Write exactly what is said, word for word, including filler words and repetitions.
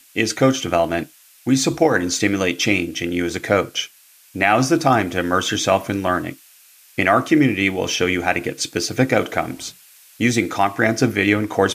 is coach development. We support and stimulate change in you as a coach. Now is the time to immerse yourself in learning. In our community, we'll show you how to get specific outcomes using comprehensive video and course